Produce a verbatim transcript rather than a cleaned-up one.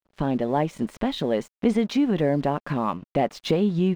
Find a licensed specialist, visit Juvederm dot com. That's J U